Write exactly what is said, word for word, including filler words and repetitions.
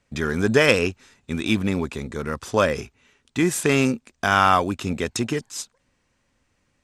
during the day. In the evening, we can go to a play. Do you think uh, we can get tickets?